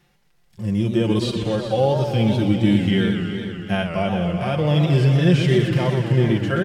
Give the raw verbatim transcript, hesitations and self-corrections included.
And you'll be able to support all the things that we do here at Bible Lane. Bible Lane is a ministry of Calvary Community Church.